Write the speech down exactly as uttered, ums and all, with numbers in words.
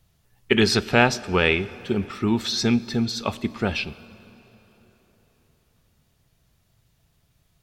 It is a fast way to improve symptoms of depression.